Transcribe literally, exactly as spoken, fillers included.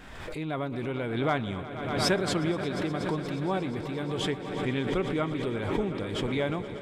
En la banderola del baño se resolvió que el tema continuara investigándose en el propio ámbito de la Junta de Soriano